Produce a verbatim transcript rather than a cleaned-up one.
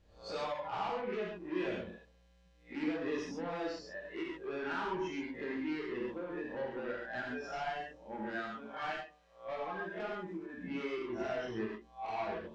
So all we have to do, even this noise, it, the analogy here is a little bit over-emphasized, over-amplified, but when it comes to the D A, it's actually audible.